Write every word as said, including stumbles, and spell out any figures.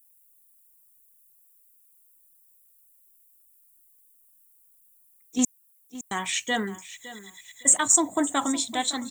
Ja, stimmt. Ist auch so 'n Grund, warum ich in Deutschland